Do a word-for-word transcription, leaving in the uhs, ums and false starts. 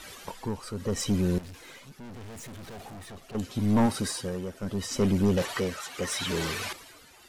course audacieuse, il dressait tout à coup sur quelque immense seuil afin de saluer la terre spacieuse.